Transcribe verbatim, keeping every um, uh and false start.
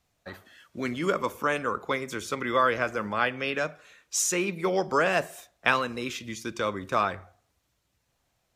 When you have a friend or acquaintance or somebody who already has their mind made up, save your breath. Alan Nation used to tell me, Ty,